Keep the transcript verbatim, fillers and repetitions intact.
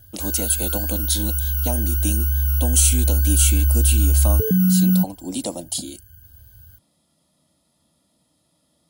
图解决东敦之、央米丁、东须等地区割据一方形同独立的问题。